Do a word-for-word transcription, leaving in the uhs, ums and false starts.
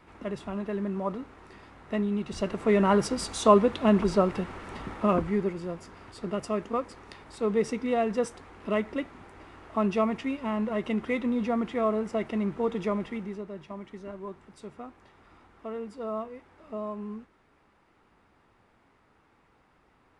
that is finite element model. Then you need to set up for your analysis, solve it, and result it, uh, view the results. So that's how it works. So basically I'll just right click on geometry and I can create a new geometry, or else I can import a geometry. These are the geometries I've worked with so far. Or else uh, um,